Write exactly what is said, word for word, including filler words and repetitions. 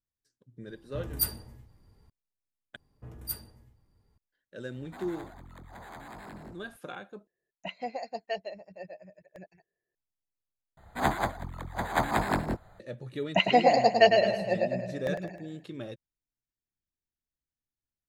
o primeiro episódio. Ela é muito... Não é fraca. É porque eu entrei no direto com o Kimetsu.